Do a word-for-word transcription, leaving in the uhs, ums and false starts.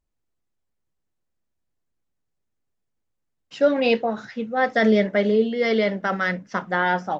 ช่วงนี้ปอคิดว่าจะเรียนไปเรื่อยๆเรียนประมาณสัปดาห์ละสอง